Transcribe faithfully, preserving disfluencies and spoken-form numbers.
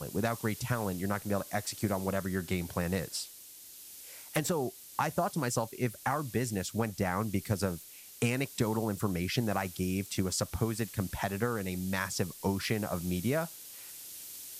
Without great talent, you're not going to be able to execute on whatever your game plan is. And so I thought to myself, if our business went down because of anecdotal information that I gave to a supposed competitor in a massive ocean of media,